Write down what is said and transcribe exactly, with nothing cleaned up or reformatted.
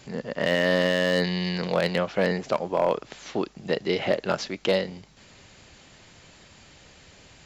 And when your friends talk about food that they had last weekend,